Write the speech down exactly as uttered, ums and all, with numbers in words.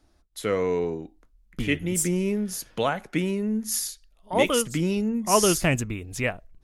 So beans. Kidney beans, black beans, all mixed those, beans, all those kinds of beans. Yeah.